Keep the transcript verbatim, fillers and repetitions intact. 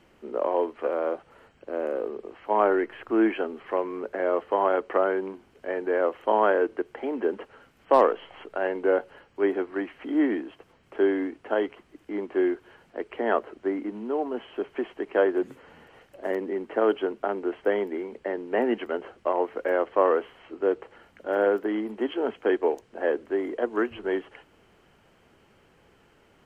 of uh, uh, fire exclusion from our fire-prone and our fire-dependent forests, and uh, we have refused to take into account the enormous sophisticated and intelligent understanding and management of our forests that uh, the Indigenous people had, the Aborigines.